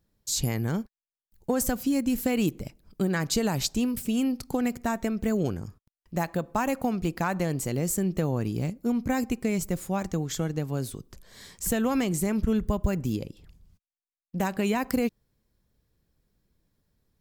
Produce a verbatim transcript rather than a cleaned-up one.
scenă o să fie diferite, în același timp fiind conectate împreună. Dacă pare complicat de înțeles în teorie, în practică este foarte ușor de văzut. Să luăm exemplul păpădiei. Dacă ea crește